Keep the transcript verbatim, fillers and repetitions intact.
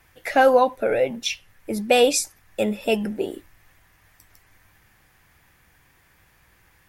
Cooperage is based in Higbee.